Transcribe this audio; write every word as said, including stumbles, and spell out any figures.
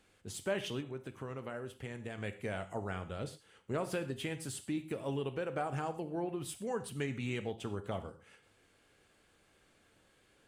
especially with the coronavirus pandemic uh, around us. We also had the chance to speak a little bit about how the world of sports may be able to recover.